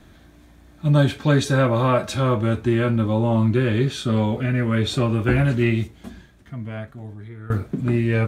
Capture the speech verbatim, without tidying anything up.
a nice place to have a hot tub at the end of a long day. So anyway, so the vanity, come back over here, the uh,